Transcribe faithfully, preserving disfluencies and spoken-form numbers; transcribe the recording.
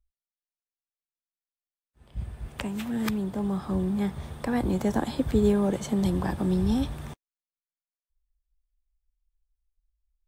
Cánh hoa mình tô màu hồng nha. Các bạn nhớ theo dõi hết video để xem thành quả của mình nhé.